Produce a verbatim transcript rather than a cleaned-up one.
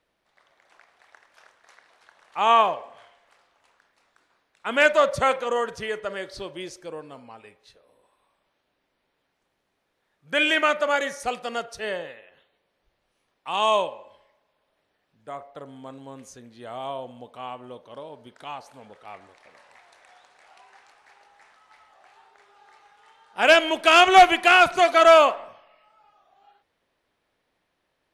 आओ અમે તો છ કરોડ છીએ, તમે એકસો વીસ કરોડના માલિક છો. દિલ્હીમાં તમારી સલ્તનત છે. आओ डॉक्टर मनमोहन सिंह जी, आओ मुकाबलो करो, विकासનો मुकाबलो करो. अरे मुकाबलो विकास तो करो.